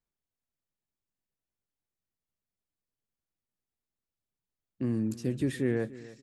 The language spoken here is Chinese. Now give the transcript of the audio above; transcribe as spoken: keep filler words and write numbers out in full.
嗯，其实就是